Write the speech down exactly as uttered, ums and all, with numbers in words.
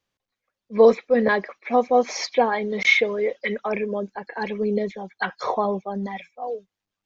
Fodd bynnag, profodd straen y sioe yn ormod ac arweinyddodd at chwalfa nerfol.